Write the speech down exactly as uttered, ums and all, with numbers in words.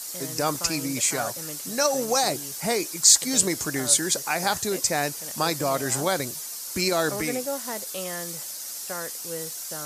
The dumb T V show. Uh, no way. Hey, excuse me, producers. I have to attend my daughter's wedding. B R B. We're going to go ahead and start with... Um,